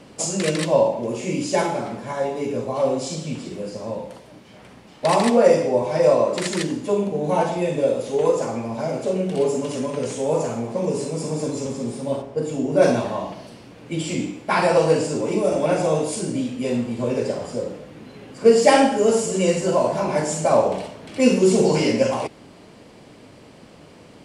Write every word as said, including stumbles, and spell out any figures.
十年后我去香港开那个华文戏剧节的时候，王卫国还有就是中国话剧院的所长哦，还有中国什么什么的所长，中国什么什么什么什么什么什么的主任哦，一去大家都认识我，因为我那时候是里演里头一个角色。可是相隔十年之后，他们还知道我，并不是我演的好。